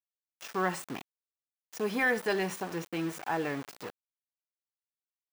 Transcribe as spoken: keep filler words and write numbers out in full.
Trust me. So here is the list of the things I learned to do.